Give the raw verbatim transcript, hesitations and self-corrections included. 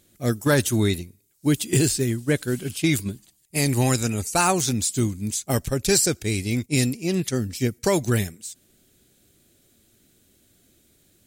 are graduating, which is a record achievement. And more than a thousand students are participating in internship programs.